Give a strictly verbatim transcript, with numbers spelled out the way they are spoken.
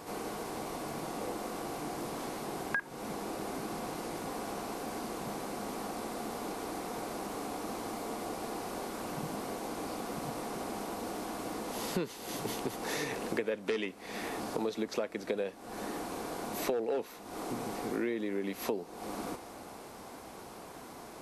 Look at that belly, almost looks like it's gonna fall off. Really, really full.